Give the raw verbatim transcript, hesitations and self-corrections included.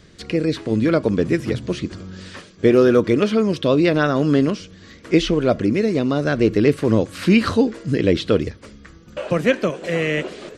¿Qué respondió la competencia, Expósito? Pero de lo que no sabemos todavía nada, aún menos, es sobre la primera llamada de teléfono fijo de la historia. Por cierto, eh,